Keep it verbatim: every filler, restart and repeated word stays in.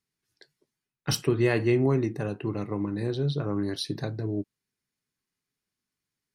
Estudià llengua i literatura romaneses a la Universitat de Bucarest.